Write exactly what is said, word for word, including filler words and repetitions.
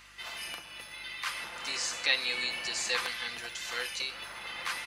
This Kanye with the seven hundred thirty.